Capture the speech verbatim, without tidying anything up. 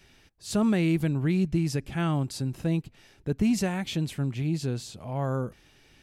Some may even read these accounts and think that these actions from Jesus are